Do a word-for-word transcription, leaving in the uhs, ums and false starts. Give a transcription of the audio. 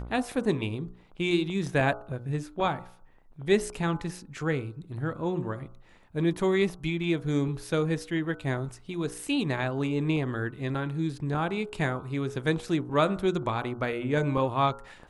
As for the name, he had used that of his wife, Viscountess Drane, in her own right, a notorious beauty of whom, so history recounts, he was senilely enamored, and on whose naughty account he was eventually run through the body by a young Mohawk